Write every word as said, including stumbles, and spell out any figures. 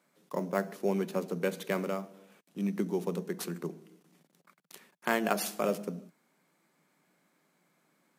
compact phone which has the best camera, you need to go for the Pixel two. And as far as the